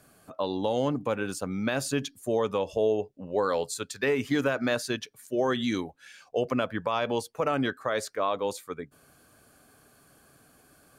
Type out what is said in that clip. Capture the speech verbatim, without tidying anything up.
alone, but it is a message for the whole world. So today, hear that message for you. Open up your Bibles, put on your Christ goggles for the